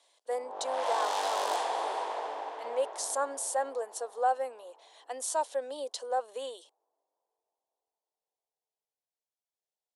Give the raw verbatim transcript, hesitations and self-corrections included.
Then do thou come with me, and make some semblance of loving me, and suffer me to love thee.